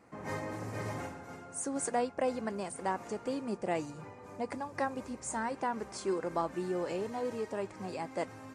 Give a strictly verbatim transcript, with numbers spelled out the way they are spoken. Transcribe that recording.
สู้สไลด์ประยมันเนี่ยสดับจะตีเมตรัยในขนมการวิธีสายตามบัตรชิวระบอบ วี โอ เอ ในเรียตรัยทั้งไงอาทิตย์